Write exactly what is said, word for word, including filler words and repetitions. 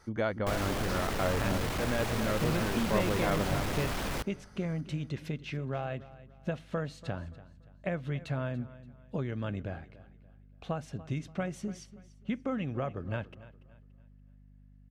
we've got going on here. I imagine our listeners probably haven't happened. It's guaranteed to fit your ride the first time, every time, or your money back. Plus, at these prices, you're burning rubber, not...